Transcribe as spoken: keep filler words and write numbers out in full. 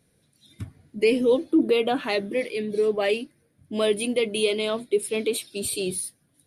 They hope to get a hybrid embryo by merging the D N A of different species.